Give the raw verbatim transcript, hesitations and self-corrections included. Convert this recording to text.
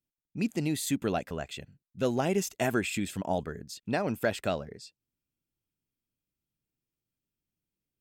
Meet the new Superlight collection, the lightest ever shoes from Allbirds, now in fresh colors.